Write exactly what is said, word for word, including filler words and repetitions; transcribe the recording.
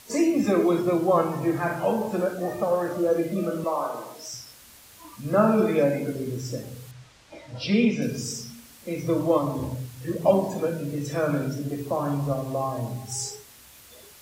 Caesar was the one who had ultimate authority over human lives. No, the early believers said. Jesus is the one who ultimately determines and defines our lives.